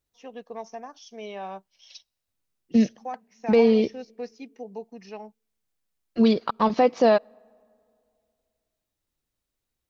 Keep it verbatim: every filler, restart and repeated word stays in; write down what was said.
sûre de comment ça marche, mais euh, Mm. je crois que ça rend les Ben, choses possibles pour beaucoup de gens. oui, en fait, euh,